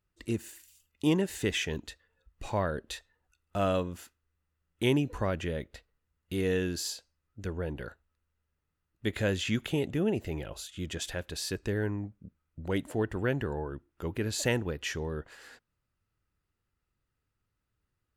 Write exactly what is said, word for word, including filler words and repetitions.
if inefficient part of any project is the render, because you can't do anything else. You just have to sit there and wait for it to render, or go get a sandwich, or